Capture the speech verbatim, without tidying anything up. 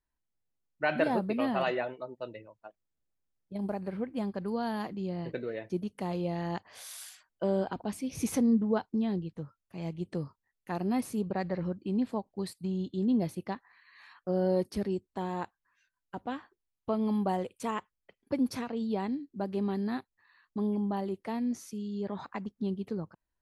Brotherhood ya, kalau salah yang nonton deh kalau yang Brotherhood yang kedua dia. Yang kedua ya. Jadi kayak uh, apa sih season dua-nya gitu. Kayak gitu. Karena si Brotherhood ini fokus di ini enggak sih Kak? Uh, cerita apa? Pengembali ca, pencarian bagaimana mengembalikan si roh adiknya gitu loh Kak.